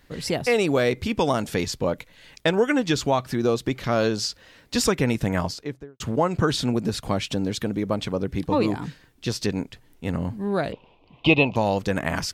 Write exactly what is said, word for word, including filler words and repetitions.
Yes. Anyway, people on Facebook, and we're going to just walk through those because, just like anything else, if there's one person with this question, there's going to be a bunch of other people oh, who yeah. just didn't, you know, right. get involved and ask